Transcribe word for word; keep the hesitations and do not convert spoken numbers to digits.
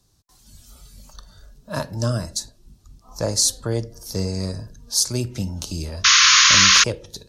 At night, they spread their sleeping gear and kept